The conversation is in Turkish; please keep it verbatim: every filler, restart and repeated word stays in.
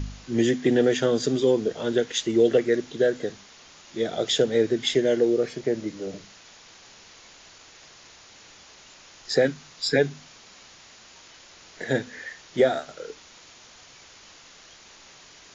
müzik dinleme şansımız olmuyor. Ancak işte yolda gelip giderken veya akşam evde bir şeylerle uğraşırken dinliyorum. Sen sen ya